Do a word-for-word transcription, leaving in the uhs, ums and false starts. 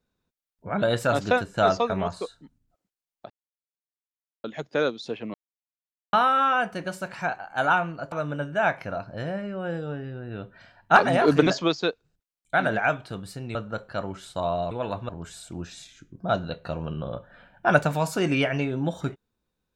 وعلى أي أساس قلت الثالث حماس؟ لحقت عليه بالستيشن. آه أنت قصدك ح... الآن طبعا من الذاكرة. أيوة أيوة أيوة أيوة. أنا يا أخي بالنسبة س... أنا لعبته بس إني ما أتذكر وش صار والله ما وش وش ما أتذكر منه. أنا تفاصيلي يعني مخي